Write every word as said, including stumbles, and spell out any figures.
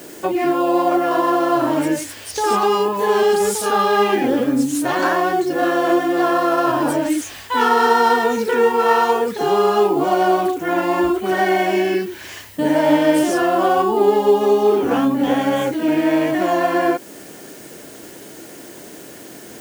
Your eyes stop the silence and the lies, and throughout the world proclaim, there's a war round Bethlehem.